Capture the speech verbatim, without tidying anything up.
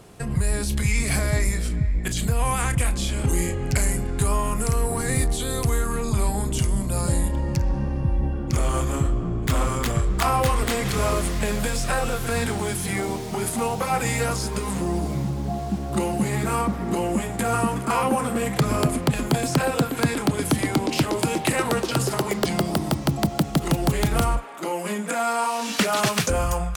Misbehave, and you know I got you. We ain't gonna wait till we're alone tonight. Nah, nah, nah, nah. I wanna make love in this elevator with you, with nobody else in the room. Going up, going down. I wanna make love in this elevator with you. Show the camera just how we do. Going up, going down, down, down.